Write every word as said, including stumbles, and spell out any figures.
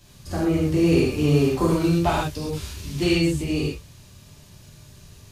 Justamente eh, con un impacto desde